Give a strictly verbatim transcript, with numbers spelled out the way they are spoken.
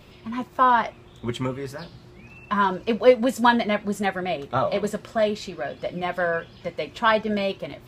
And I thought... Which movie is that? Um, it, it was one that ne was never made. Oh. It was a play she wrote that never, that they tried to make and it